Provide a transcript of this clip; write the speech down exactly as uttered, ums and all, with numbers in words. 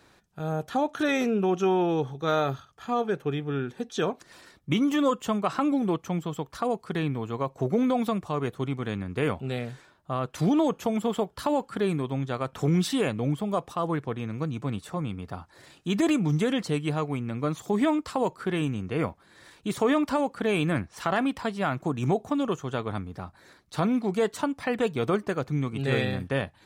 아, 타워크레인 노조가 파업에 돌입을 했죠. 민주노총과 한국노총 소속 타워크레인 노조가 고공농성 파업에 돌입을 했는데요. 네. 아, 두 노총 소속 타워크레인 노동자가 동시에 농성과 파업을 벌이는 건 이번이 처음입니다. 이들이 문제를 제기하고 있는 건 소형 타워크레인인데요. 이 소형 타워크레인은 사람이 타지 않고 리모컨으로 조작을 합니다. 전국에 천팔백팔 대가 등록이 네. 되어 있는데